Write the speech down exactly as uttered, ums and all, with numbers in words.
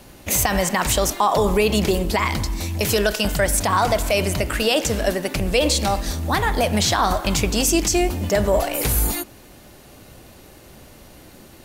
Summer's nuptials are already being planned. If you're looking for a style that favors the creative over the conventional, why not let Michelle introduce you to Du Bois?